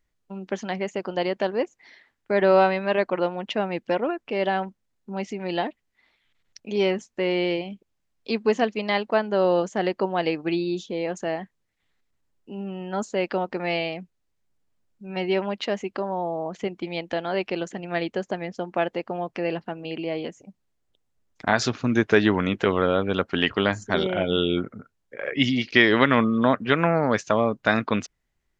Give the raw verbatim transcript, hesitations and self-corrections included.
un personaje secundario tal vez, pero a mí me recordó mucho a mi perro, que era muy similar. Y este, y pues al final cuando sale como alebrije, o sea, mm, no sé, como que me, me dio mucho así como sentimiento, ¿no? De que los animalitos también son parte como que de la familia y así. Ah, eso fue un detalle bonito, ¿verdad? De la película. Al, Sí. al, y que, bueno, no, yo no estaba tan consciente